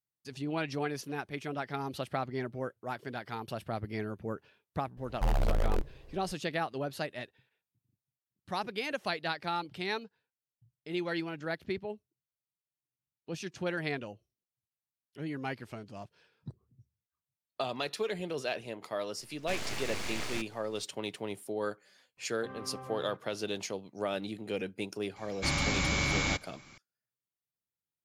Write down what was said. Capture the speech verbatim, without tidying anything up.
If you want to join us in that, patreon.com slash propaganda report, rockfin.com slash propaganda report, prop report dot locals dot com. You can also check out the website at propaganda fight dot com. Cam, anywhere you want to direct people? What's your Twitter handle? I think your microphone's off. Uh, my Twitter handle is at Ham Carlos. If you'd like to get a Binkley Harless twenty twenty-four shirt and support our presidential run, you can go to binkley harless twenty twenty-four dot com.